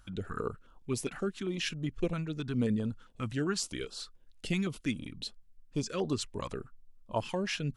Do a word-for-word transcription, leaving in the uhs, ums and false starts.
to her was that Hercules should be put under the dominion of Eurystheus, king of Thebes, his eldest brother, a harsh and